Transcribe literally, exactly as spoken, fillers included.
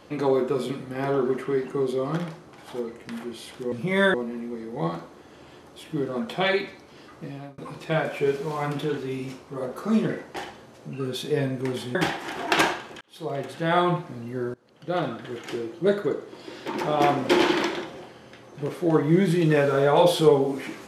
angle, it doesn't matter which way it goes on, so it can just screw in here on any way you want. Screw it on tight and attach it onto the rod cleaner. This end goes in here, slides down, and you're done with the liquid. Um, before using it, I also